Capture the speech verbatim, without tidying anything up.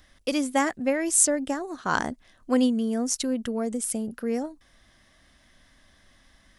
It is that very Sir Galahad, when he kneels to adore the Saint Grail.